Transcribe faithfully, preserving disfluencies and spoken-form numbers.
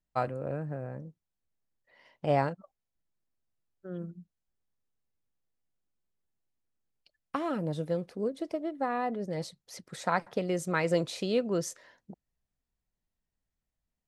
Claro, aham. É. Hum. Ah, na juventude teve vários, né, se se puxar aqueles mais antigos